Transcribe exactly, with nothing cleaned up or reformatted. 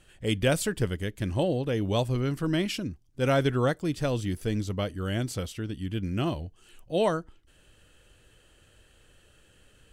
A death certificate can hold a wealth of information that either directly tells you things about your ancestor that you didn't know, or